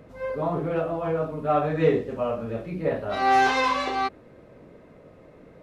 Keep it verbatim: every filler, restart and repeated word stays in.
Vamos a ver, vamos a ver a portada de este para la piqueta.